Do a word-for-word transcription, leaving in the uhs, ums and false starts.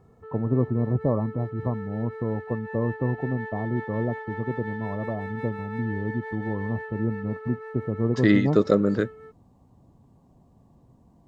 cómo se cocinan restaurantes así famosos, con todos estos documentales y todo el acceso que tenemos ahora para ver en internet, un video de YouTube o una serie en Netflix que sea sobre Sí, cocina. totalmente.